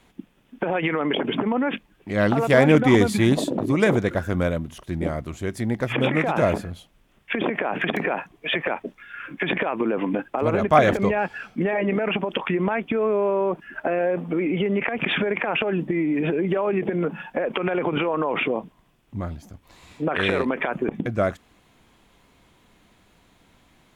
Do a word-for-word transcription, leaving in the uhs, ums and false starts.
δεν θα γίνουμε εμείς επιστήμονες. Η αλήθεια είναι ότι εσείς έχουμε... δουλεύετε κάθε μέρα με τους κτηνιάτρους, έτσι, είναι η καθημερινότητά φυσικά, σας. Φυσικά, φυσικά, φυσικά. Φυσικά δουλεύουμε. Αλλά Ωραία, δεν υπάρχει μια, μια ενημέρωση από το κλιμάκιο ε, γενικά και σφαιρικά σε όλη τη, για όλη την, ε, τον έλεγχο της ζωονόσου. Μάλιστα. Να ξέρουμε ε, κάτι. Εντάξει.